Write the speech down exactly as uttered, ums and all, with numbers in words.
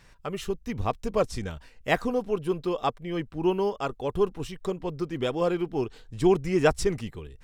আমি সত্যিই ভাবতে পারছি না এখনও পর্যন্ত আপনি ওই পুরনো আর কঠোর প্রশিক্ষণ পদ্ধতি ব্যবহারের ওপর জোর দিয়ে যাচ্ছেন কী করে।